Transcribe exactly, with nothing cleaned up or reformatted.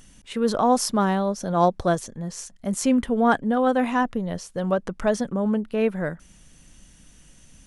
She was all smiles and all pleasantness, and seemed to want no other happiness than what the present moment gave her.